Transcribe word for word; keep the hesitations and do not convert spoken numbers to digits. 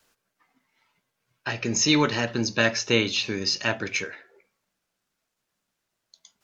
I can see what happens backstage through this aperture.